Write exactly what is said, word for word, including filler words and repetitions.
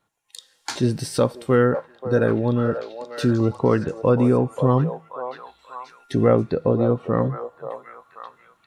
which is the software that I wanted to record the audio from, to route the audio from.